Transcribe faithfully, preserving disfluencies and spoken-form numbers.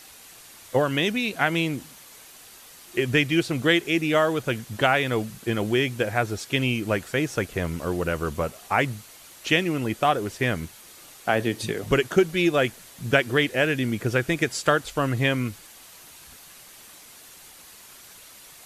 Or maybe, I mean, they do some great A D R with a guy in a in a wig that has a skinny like face like him or whatever. But I genuinely thought it was him. I do too. But it could be like that great editing, because I think it starts from him